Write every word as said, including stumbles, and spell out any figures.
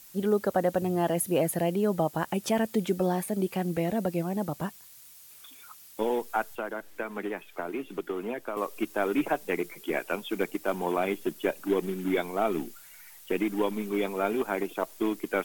Dulu kepada pendengar S B S Radio, Bapak, acara tujuh belasan di Canberra bagaimana, Bapak? Oh, acara kita meriah sekali. Sebetulnya kalau kita lihat dari kegiatan, sudah kita mulai sejak dua minggu yang lalu. Jadi dua minggu yang lalu, hari Sabtu kita